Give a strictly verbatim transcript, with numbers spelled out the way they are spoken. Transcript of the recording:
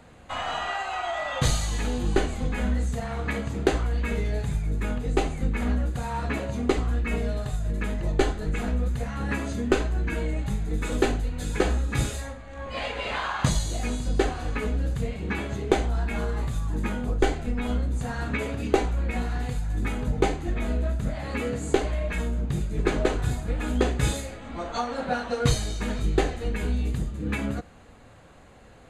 All about the